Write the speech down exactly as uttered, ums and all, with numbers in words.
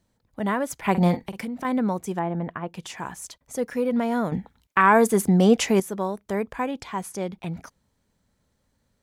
When I was pregnant, I couldn't find a multivitamin I could trust, so I created my own. Ours is made traceable, third-party tested, and